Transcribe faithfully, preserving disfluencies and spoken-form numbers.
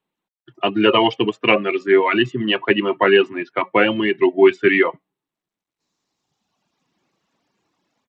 А для того, чтобы страны развивались, им необходимы полезные ископаемые и другое сырье.